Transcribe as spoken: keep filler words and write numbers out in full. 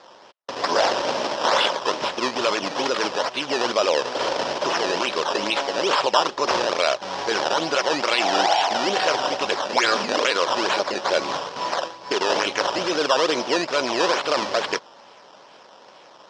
Construye la aventura del castillo del valor. Tus enemigos, el misterioso barco de guerra, el gran dragón Raymond y un ejército de fieros guerreros les acechan. Pero en el castillo del valor encuentran nuevas trampas que